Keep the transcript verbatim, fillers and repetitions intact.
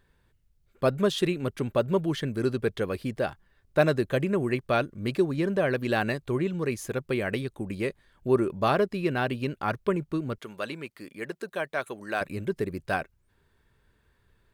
பத்மஸ்ரீ மற்றும் பத்ம பூஷண் விருது பெற்ற வஹீதா, தனது கடின உழைப்பால் மிக உயர்ந்த அளவிலான தொழில்முறை சிறப்பை அடையக்கூடிய ஒரு பாரதிய நாரியின் அர்ப்பணிப்பு மற்றும் வலிமைக்கு எடுத்துக்காட்டாக உள்ளார் என்று தெரிவித்தார்.